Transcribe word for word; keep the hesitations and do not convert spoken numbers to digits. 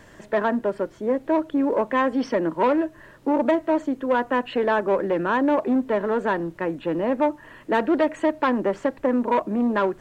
Esperanto-societo, kiu okazis en Hall, urbeto situata ĉe lago Lemano inter Lausanne kaj Ĝenevo, la dudek sepan de septembro mil naŭcent